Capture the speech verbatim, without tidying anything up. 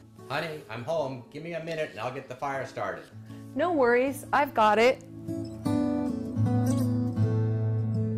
Honey, I'm home. Give me a minute and I'll get the fire started. No worries, I've got it.